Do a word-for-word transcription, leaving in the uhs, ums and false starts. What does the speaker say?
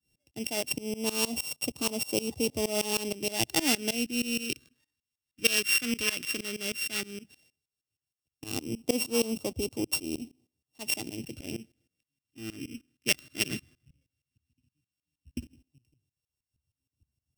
And so it's nice to kind of see people around and be like, oh, maybe there's some direction and there's some, um, there's room for people to have something to bring. Um, yeah, anyway.